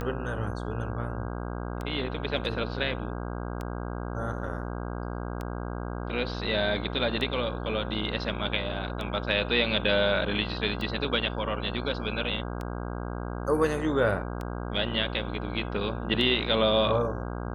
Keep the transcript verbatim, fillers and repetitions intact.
Benar mas, benar banget. Iya itu bisa sampai seratus ribu. Uh-huh. Terus ya gitulah. Jadi kalau kalau di S M A kayak tempat saya tuh yang ada religius-religiusnya tuh banyak horornya juga sebenarnya. Oh banyak juga. Banyak kayak begitu-begitu. Jadi kalau oh.